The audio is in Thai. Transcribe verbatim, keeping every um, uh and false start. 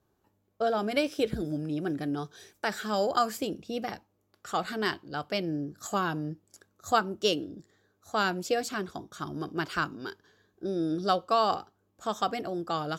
เออเราไม่ได้คิดถึงมุมนี้เหมือนกันเนาะแต่เขาเอาสิ่งที่แบบเขาถนัดแล้วเป็นความความเก่งความเชี่ยวชาญของเขามามาทำอ่ะอืมแล้วก็พอเขาเป็นองค์กรแล้ว